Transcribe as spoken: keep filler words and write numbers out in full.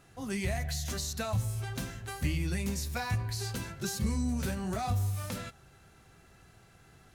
All the extra stuff, feelings, facts, the smooth and rough.